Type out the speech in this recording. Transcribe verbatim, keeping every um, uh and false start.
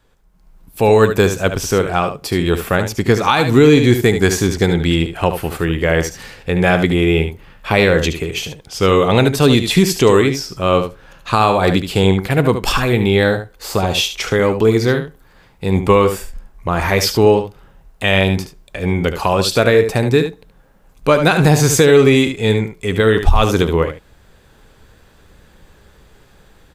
forward this episode out to your friends, because I really do think this is going to be helpful for you guys in navigating higher education. So I'm going to tell you two stories of how I became kind of a pioneer slash trailblazer in both my high school and in the college that I attended, but not necessarily in a very positive way.